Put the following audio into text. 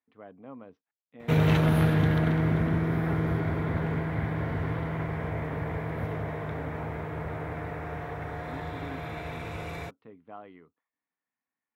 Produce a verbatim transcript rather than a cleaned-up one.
to adenomas. And uptake value.